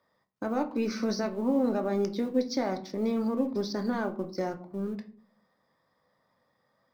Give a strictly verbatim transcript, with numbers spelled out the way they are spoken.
abakwifuza guhungabanya igihugu cyacu ni inkuru gusa ntabwo byakunda.